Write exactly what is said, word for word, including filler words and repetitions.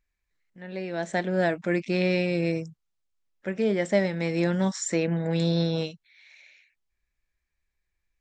No le iba a saludar porque, porque ella se ve medio, no sé, muy,